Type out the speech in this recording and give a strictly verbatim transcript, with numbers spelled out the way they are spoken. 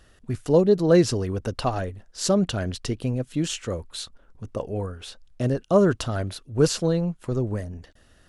We floated lazily with the tide, sometimes taking a few strokes with the oars, and at other times whistling for the wind.